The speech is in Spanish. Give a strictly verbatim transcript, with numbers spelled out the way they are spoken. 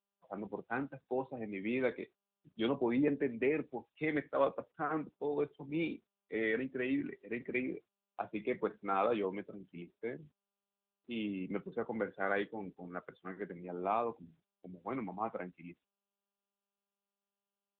pasando por tantas cosas en mi vida que yo no podía entender por qué me estaba pasando todo eso a mí. Eh, era increíble, era increíble. Así que pues nada, yo me tranquilé y me puse a conversar ahí con, con la persona que tenía al lado, como, como bueno, vamos a tranquilizar.